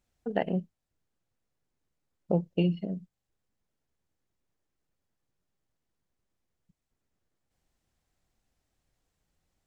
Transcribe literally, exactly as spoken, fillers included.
ولا ايه؟ اوكي حلو.